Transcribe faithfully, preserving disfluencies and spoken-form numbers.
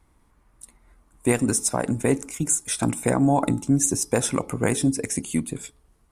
Während des Zweiten Weltkriegs stand Fermor im Dienst des Special Operations Executive.